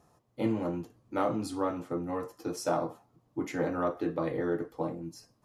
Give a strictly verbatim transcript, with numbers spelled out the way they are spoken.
Inland, mountains run from north to south, which are interrupted by arid plains.